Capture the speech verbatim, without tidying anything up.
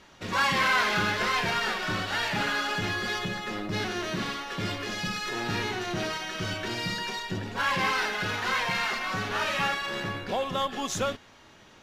Olan bu sen